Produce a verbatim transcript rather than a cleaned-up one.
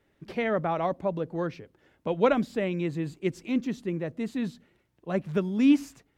care about our public worship. But what I'm saying is, is it's interesting that this is like the least